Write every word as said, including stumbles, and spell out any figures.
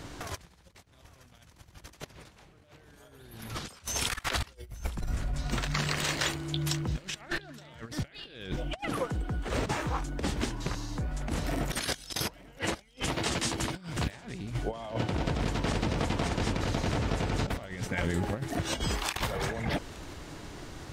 I respect it. Daddy. Wow. I fought against Daddy before.